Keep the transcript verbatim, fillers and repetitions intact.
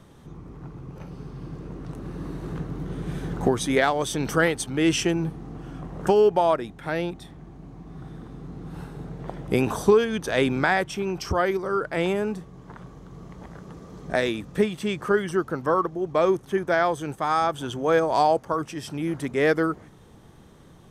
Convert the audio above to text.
Of course, the Allison transmission, full body paint, includes a matching trailer and a P T Cruiser convertible, both two thousand fives as well, all purchased new together.